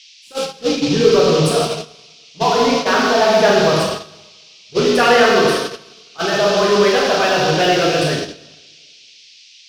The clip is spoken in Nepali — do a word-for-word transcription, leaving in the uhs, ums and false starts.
सधैँ ढिलो गर्नुहुन्छ। म अहिले कामका लागि जानुपर्छ, भोलि चाँडै आउनुहोस्, अन्यथा म यो महिना तपाईँलाई भुक्तानी गर्ने छैन।